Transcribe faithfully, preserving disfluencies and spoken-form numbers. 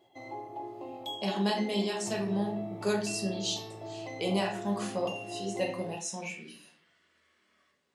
Hermann Meyer Salomon Goldschmidt est né à Francfort, fils d'un commerçant juif.